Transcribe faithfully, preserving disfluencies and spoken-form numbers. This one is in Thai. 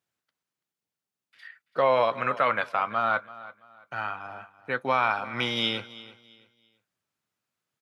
ก็มนุษย์เราเนี่ยสามารถอ่าเรียกว่ามี